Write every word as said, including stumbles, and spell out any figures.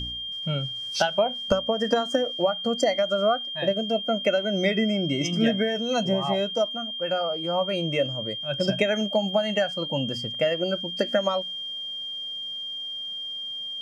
হুম তারপর তারপর যেটা আছে ওয়াটটা হচ্ছে এক হাজার ওয়াট এটা কিন্তু আপনার কেরাবিন মেড ইন ইন্ডিয়া স্টিল বের না যেহেতু আপনার এটা ই হবে ইন্ডিয়ান হবে কিন্তু কেরাবিন কোম্পানিটা আসলে কোন দেশের কেরাবিনের প্রত্যেকটা মাল